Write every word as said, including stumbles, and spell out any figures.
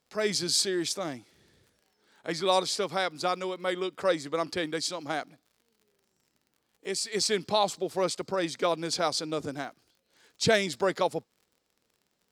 Praise is a serious thing. There's a lot of stuff happens. I know it may look crazy, but I'm telling you, there's something happening. It's, it's impossible for us to praise God in this house and nothing happens. Chains break off of